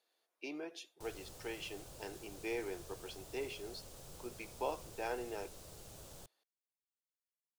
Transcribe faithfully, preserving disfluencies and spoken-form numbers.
Image registration and invariant representations could be both done in a